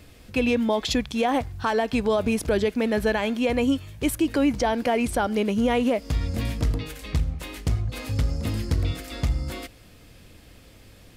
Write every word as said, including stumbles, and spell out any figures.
के लिए mock shoot किया है। हालांकि वो अभी इस प्रोजेक्ट में नजर आएंगी या नहीं, इसकी कोई जानकारी सामने नहीं आई है।